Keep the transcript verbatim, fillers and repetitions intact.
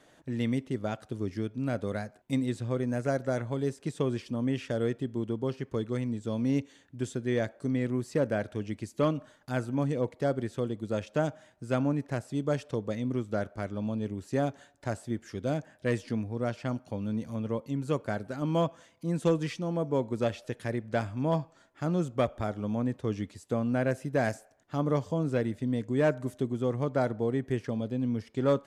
لیمیتی وقت وجود ندارد. این اظهار نظر در حالی است که سازشنامه شرایط بود و باش پایگاه نظامی دویست و یکم روسیه در تاجیکستان از ماه اکتبر سال گذشته زمان تصویبش تا به امروز در پارلمان روسیه تصویب شده، رئیس جمهورش هم قانون آن را امضا کرده، اما این سازشنامه با گذشت قریب ده ماه هنوز به پارلمان تاجیکستان نرسیده است. همراه خان ظریفی میگوید گفتگوزارها درباره پیش آمدن مشکلات